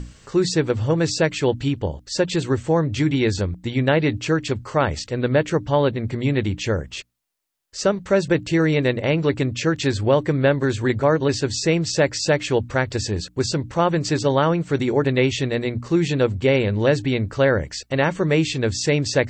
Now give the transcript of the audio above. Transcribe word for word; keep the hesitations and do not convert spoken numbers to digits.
inclusive of homosexual people, such as Reform Judaism, the United Church of Christ and the Metropolitan Community Church. Some Presbyterian and Anglican churches welcome members regardless of same-sex sexual practices, with some provinces allowing for the ordination and inclusion of gay and lesbian clerics, and affirmation of same-sex